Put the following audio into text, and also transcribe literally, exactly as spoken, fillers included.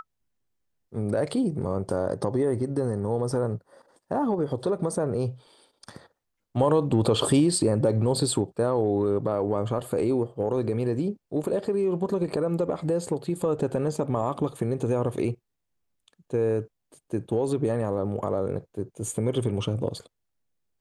ده اكيد، ما انت طبيعي جدا ان هو مثلا، اه هو بيحط لك مثلا ايه، مرض وتشخيص يعني دايجنوسيس وبتاع وبقى- ومش عارفه ايه والحوارات الجميله دي، وفي الاخر يربط لك الكلام ده باحداث لطيفه تتناسب مع عقلك في ان انت تعرف ايه، ت- تتواظب يعني على الم- على انك ت- تستمر في المشاهده اصلا.